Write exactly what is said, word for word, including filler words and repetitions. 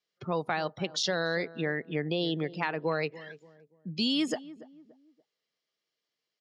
profile picture, your, your name, your category. These